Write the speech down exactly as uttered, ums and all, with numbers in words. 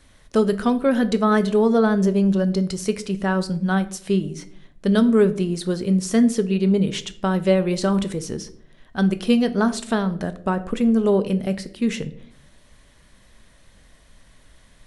Though the conqueror had divided all the lands of England into sixty thousand knights' fees, the number of these was insensibly diminished by various artificers, and the king at last found that by putting the law in execution